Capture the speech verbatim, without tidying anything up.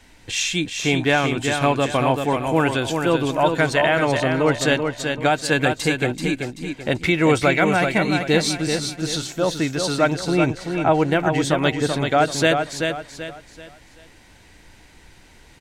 A sheet came down, which is held up on all four corners, and is filled with all kinds of animals. And the Lord said, God said, I take and eat. And Peter was like, I'm not, I can't eat this. This is, this is filthy. This is unclean. I would never do something like this. And God said,